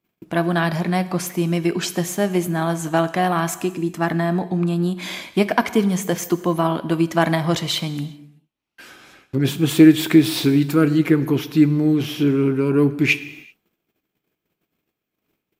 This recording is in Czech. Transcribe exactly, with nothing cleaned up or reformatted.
Pravu nádherné kostýmy, vy už jste se vyznal z velké lásky k výtvarnému umění. Jak aktivně jste vstupoval do výtvarného řešení? My jsme si vždycky s výtvarníkem kostýmů, s Dorou Pišt...